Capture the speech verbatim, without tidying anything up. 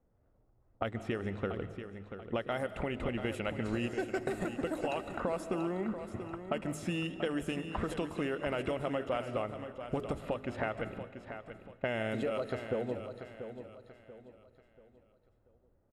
I can see everything clearly. Like I have twenty twenty vision. I can read the clock across the room. I can see everything crystal clear, and I don't have my glasses on. What the fuck is happening? And did you have like a film of like a film of like a film of